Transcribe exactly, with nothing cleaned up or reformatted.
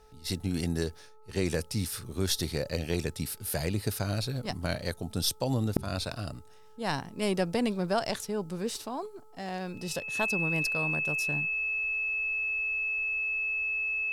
Je zit nu in de relatief rustige en relatief veilige fase, ja. maar er komt een spannende fase aan. Ja, nee, daar ben ik me wel echt heel bewust van. Uh, dus er gaat een moment komen dat ze